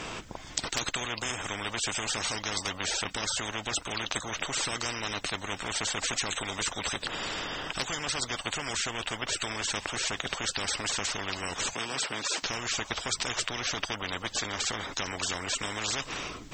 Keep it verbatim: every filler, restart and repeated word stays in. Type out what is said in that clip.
ფაქტორები, რომლებიც იწვევს ახალგაზრდების პასიურობას პოლიტიკურ თუ საგანმანათლებლო პროცესებში ჩართულობის კუთხით. აქვე იმასაც გეტყვით, რომ ორშაბათობით სტუმრის საფრთხის შეკითხვის დასმის საშუალება აქვს ყველას, ვინც თავის შეკითხვას ტექსტური შეტყობინებით წინასწარ გამოგზავნის ნომერზე